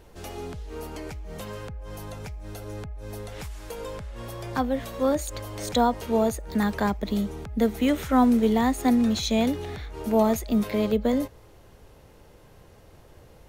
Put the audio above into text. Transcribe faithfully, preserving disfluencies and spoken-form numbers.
Our first stop was Anna Capri. The view from Villa San Michele was incredible.